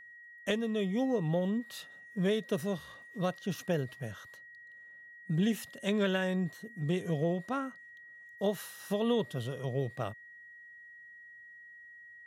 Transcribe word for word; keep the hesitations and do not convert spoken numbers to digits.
En in een jonge mond weten we wat gespeeld werd. Blijft Engeland bij Europa of verloten ze Europa?